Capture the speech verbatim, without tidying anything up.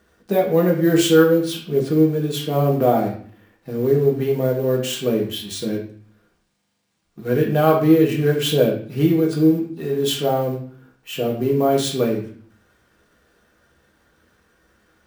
that one of your servants with whom it is found die, and we will be my Lord's slaves, he said. Let it now be as you have said. He with whom it is found shall be my slave.